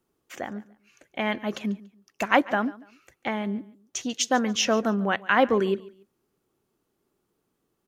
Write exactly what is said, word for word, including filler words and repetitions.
them, and I can guide them and teach them and show them what I believe.